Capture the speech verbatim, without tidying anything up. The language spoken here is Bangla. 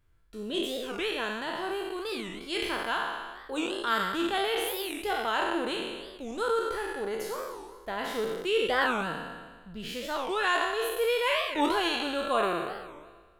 তুমি যেভাবে রান্নাঘরের কোণে লুকিয়ে থাকা ওই আদ্যিকালের সিভটা বার করে পুনরুদ্ধার করেছো তা সত্যিই দারুণ। বিশেষজ্ঞ রাজমিস্ত্রিরাই বোধহয় এগুলো করেন।